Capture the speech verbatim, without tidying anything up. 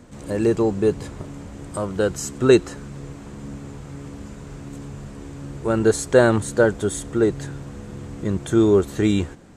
a little bit of that split. When the stems start to split in two or three